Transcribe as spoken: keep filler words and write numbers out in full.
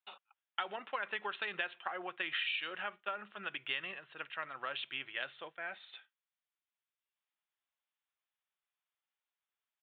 At one point, I think we're saying that's probably what they should have done from the beginning instead of trying to rush B V S so fast.